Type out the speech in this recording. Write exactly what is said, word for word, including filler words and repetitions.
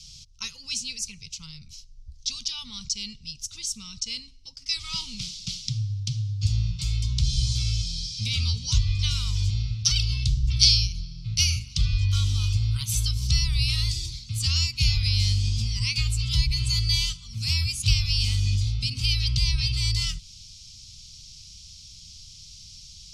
I always knew it was going to be a triumph. George R. Martin meets Chris Martin. What could go wrong? Game of what now? Aye, eh, eh. I'm a Rastafarian, Targaryen. I got some dragons and they're very scary. And been here and there and then I...